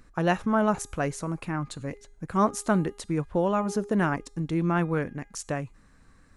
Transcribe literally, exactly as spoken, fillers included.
I left my last place on account of it. I can't stand it to be up all hours of the night and do my work next day.